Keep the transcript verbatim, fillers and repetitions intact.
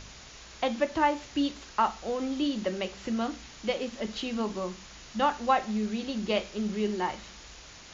Advertised speeds are only the maximum that is achievable, not what you really get in real life.